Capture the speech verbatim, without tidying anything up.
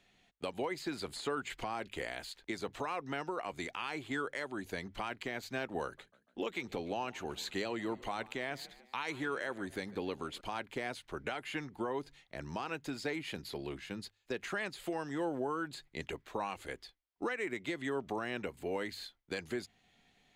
The Voices of Search podcast is a proud member of the I Hear Everything podcast network. Looking to launch or scale your podcast? I Hear Everything delivers podcast production, growth, and monetization solutions that transform your words into profit. Ready to give your brand a voice? Then visit